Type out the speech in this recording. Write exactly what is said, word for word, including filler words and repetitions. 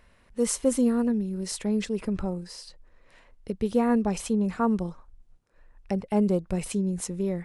This physiognomy was strangely composed. It began by seeming humble, and ended by seeming severe.